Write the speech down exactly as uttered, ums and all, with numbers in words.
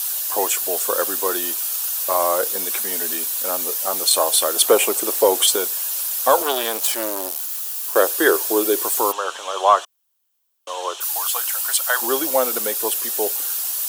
approachable for everybody uh, in the community and on the on the south side, especially for the folks that aren't really into craft beer, where they prefer American Light Lager, you know, like the Coors Light drinkers. I really wanted to make those people